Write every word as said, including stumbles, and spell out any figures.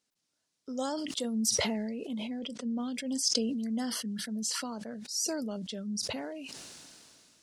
Love Jones-Parry inherited the Modron estate near Naffen from his father, Sir Love Jones-Parry.